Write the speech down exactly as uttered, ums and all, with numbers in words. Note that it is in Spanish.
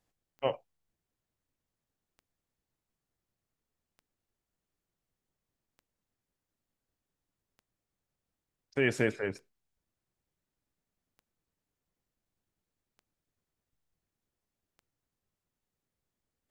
No, sí, sí, sí.